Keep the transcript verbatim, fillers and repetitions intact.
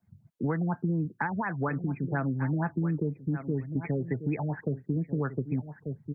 we're not being, I had one teacher tell me, we're not being good teachers because if we ask our students to work with you,